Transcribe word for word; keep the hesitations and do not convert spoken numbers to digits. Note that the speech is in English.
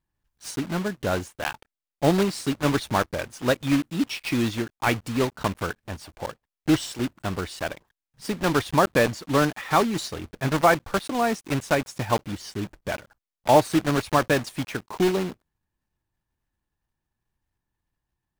Sleep Number does that. Only Sleep Number smart beds let you each choose your ideal comfort and support through Sleep Number setting. Sleep Number smart beds learn how you sleep and provide personalized insights to help you sleep better. All Sleep Number smart beds feature cooling